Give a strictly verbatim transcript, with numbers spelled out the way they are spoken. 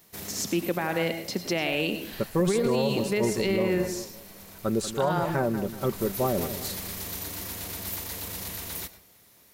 speak about it today. The first really, was this is and the strong um, hand of outward violence.